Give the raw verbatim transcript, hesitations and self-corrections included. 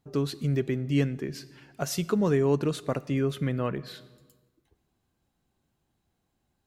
independientes, así como de otros partidos menores.